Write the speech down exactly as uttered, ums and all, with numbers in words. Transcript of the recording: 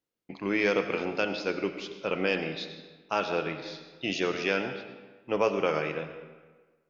incloïa representants de grups armenis, àzeris i georgians, no va durar gaire.